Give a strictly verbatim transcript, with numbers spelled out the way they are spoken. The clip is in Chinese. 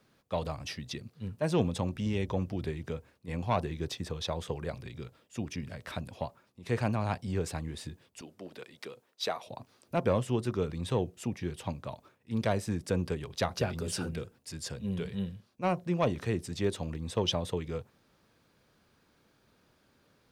高档的区间。嗯，但是我们从 B A 公布的一个年化的一个汽车销售量的一个数据来看的话，你可以看到它一二三月是逐步的一个下滑。那表示说这个零售数据的创高应该是真的有价格因素的支撑。嗯、对、嗯，那另外也可以直接从零售销售一个